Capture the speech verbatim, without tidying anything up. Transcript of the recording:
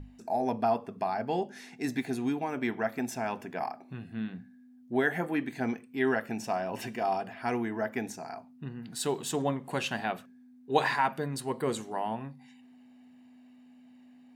all about the Bible is because we want to be reconciled to God. Mm-hmm. Where have we become irreconciled to God? How do we reconcile? Mm-hmm. So, so one question I have, what happens, what goes wrong